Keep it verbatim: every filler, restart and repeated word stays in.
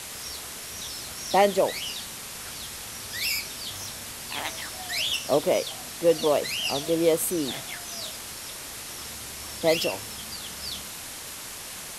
Banjo. Okay, good boy. I'll give you a seed. Banjo.